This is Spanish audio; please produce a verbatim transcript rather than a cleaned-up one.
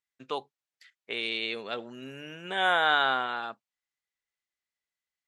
Eh, alguna